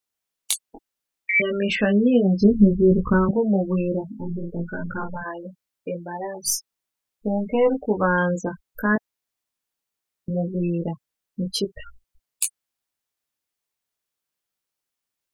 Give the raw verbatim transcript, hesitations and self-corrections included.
Enyamaishwa nyingi nizirukaanga omubwire omuntaka nk'amaani, embaraasi kwonka erikubanza kandi omubwire ni cheetah.